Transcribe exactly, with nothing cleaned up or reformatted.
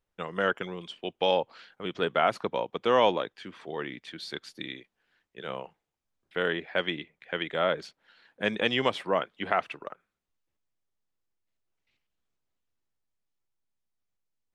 you know, American rules football and we play basketball, but they're all like two forty, two sixty, you know, very heavy, heavy guys. And and you must run. You have to run.